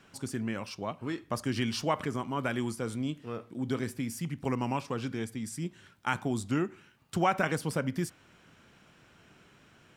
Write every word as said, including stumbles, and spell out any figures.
pense que c'est le meilleur choix. Oui. Parce que j'ai le choix présentement d'aller aux États-Unis ouais. ou de rester ici. Puis pour le moment, je choisis de rester ici à cause d'eux. Toi, ta responsabilité...